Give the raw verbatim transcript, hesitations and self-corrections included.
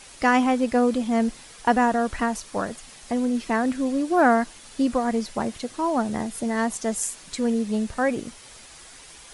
Guy had to go to him about our passports, and when he found who we were, he brought his wife to call on us and asked us to an evening party.